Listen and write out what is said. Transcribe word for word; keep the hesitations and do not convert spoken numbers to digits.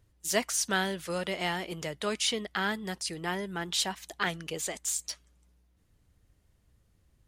Sechsmal wurde er in der deutschen A-Nationalmannschaft eingesetzt.